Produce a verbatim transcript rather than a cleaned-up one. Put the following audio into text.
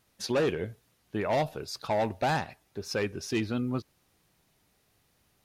Later, the office called back to say the season was